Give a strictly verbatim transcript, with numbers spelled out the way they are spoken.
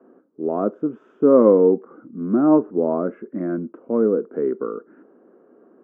lots of soap, mouthwash, and toilet paper.